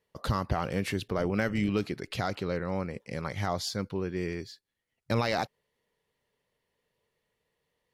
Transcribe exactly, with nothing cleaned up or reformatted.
compound interest, but like whenever you look at the calculator on it and like how simple it is, and like I